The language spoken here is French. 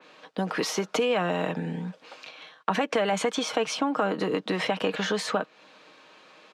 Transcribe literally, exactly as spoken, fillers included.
Donc c'était... Euh, en fait, la satisfaction de, de faire quelque chose soit